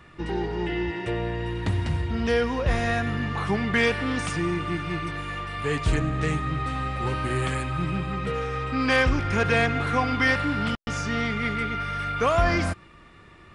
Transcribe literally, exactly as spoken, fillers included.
Nếu em không biết gì về chuyện tình của biển, nếu thật em không biết gì tôi